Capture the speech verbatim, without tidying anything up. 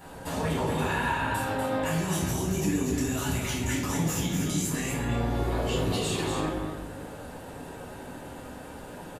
Voyons voir. Alors prenez de la hauteur avec les plus grands films Disney. J'en étais sûr.